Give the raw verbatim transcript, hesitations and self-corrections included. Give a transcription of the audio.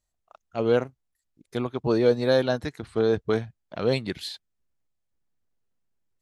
a ver qué es lo que podía venir adelante, que fue después Avengers.